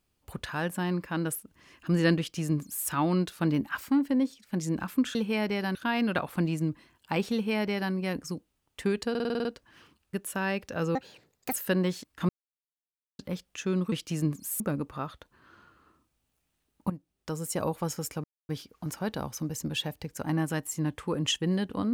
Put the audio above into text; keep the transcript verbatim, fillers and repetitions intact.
brutal sein kann. Das haben sie dann durch diesen Sound von den Affen, finde ich, von diesem Affenschrei her, der dann rein, oder auch von diesem Eichel her, der dann ja so tötet, gezeigt. Also das finde ich, haben sie echt schön durch diesen rübergebracht. Und das ist ja auch was, was, glaube ich, uns heute auch so ein bisschen beschäftigt. So einerseits die Natur entschwindet uns.